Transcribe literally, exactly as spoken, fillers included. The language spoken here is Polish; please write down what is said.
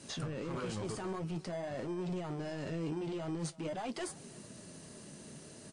jakieś niesamowite miliony, miliony zbiera i to jest